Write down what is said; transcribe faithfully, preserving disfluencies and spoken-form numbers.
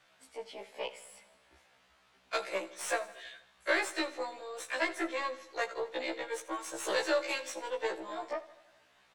stitch your face. Okay, so first and foremost, I like to give like open-ended responses, so it's okay if it's a little bit long.